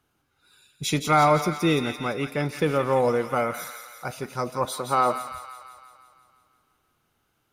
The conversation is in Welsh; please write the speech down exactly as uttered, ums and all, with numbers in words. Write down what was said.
Es i draw at y dyn ac mae ugain llyfr ar ôl i'r ferch allu cael dros yr haf.